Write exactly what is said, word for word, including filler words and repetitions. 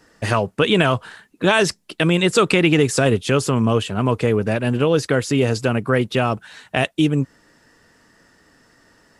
help. But, you know, guys, I mean, it's okay to get excited, show some emotion. I'm okay with that. And Adolis Garcia has done a great job at even